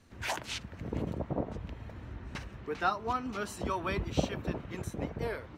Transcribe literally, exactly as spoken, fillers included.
With that one, most of your weight is shifted into the air.